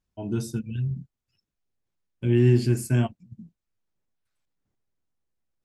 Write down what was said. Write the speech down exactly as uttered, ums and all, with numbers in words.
En deux semaines. Oui, je sais.